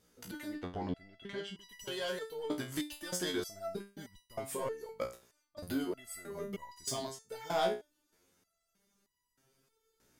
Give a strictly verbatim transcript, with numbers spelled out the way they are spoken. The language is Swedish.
Du kan hitta på någonting nytt. Du kanske byter karriär helt och hållet. Det viktigaste är det som händer utanför jobbet. Att du och din fru har det bra tillsammans. Det här